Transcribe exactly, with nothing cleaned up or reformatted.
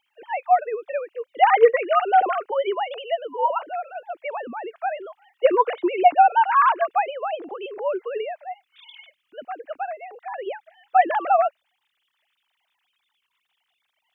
ഹൈക്കോടതി ഉത്തരവിട്ടു. രാജ്യത്തെ ഗവർണർമാർ ഭൂരിപടിയില്ലെന്ന് ഗോവ ഗവർണർ സത്യപാൽ മാലിക് പറയുന്നു. ജമ്മു കശ്മീരിലെ ഗവർണർ ആകെ പണി വൈൻ കുടിയും ഗോൾ പേടിയത്രേ. പതുക്കെ പറയാൻ നമുക്കറിയാം.